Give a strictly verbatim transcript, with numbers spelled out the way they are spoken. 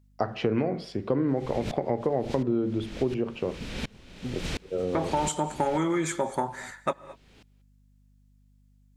actuellement, c'est quand même encore en, encore en train de, de se produire, tu vois. Donc, euh... Je comprends, je comprends, oui, oui, je comprends.